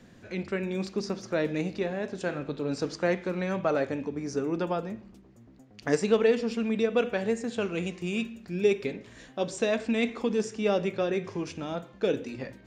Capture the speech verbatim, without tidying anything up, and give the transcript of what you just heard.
इन trend news को subscribe नहीं किया है तो चैनल को तुरंत सब्सक्राइब कर लें और बेल आइकन को भी ज़रूर दबा दें। ऐसी खबरें सोशल मीडिया पर पहले से चल रही थी, लेकिन अब सैफ ने खुद इसकी आधिकारिक घोषणा कर दी है।